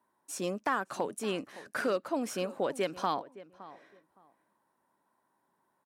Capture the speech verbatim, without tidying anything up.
型大口径可控型火箭炮。